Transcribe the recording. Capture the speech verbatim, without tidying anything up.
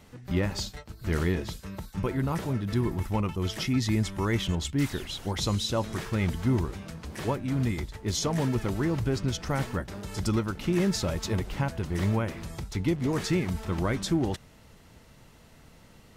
Yes, there is. But you're not going to do it with one of those cheesy inspirational speakers or some self-proclaimed guru. What you need is someone with a real business track record to deliver key insights in a captivating way, to give your team the right tools